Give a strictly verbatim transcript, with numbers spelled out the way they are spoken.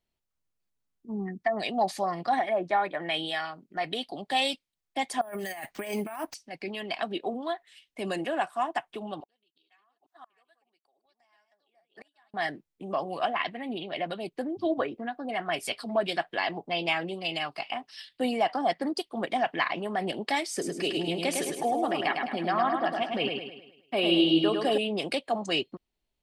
Ừm, tao nghĩ một phần có thể là do dạo này, ờ, mày biết cũng cái cái term là brain rot là, kiểu như, não bị úng á, thì mình rất là khó tập trung vào một cái việc gì đó. Đúng rồi, đối với công việc cũ của tao, tao nghĩ là lý do mà mọi người ở lại với nó nhiều như vậy là bởi vì tính thú vị của nó, có nghĩa là mày sẽ không bao giờ lặp lại một ngày nào như ngày nào cả. Tuy là có thể tính chất công việc đó lặp lại nhưng mà những cái sự kiện, những cái sự cố mà mày gặp thì nó rất là khác biệt. Thì đôi khi những cái công việc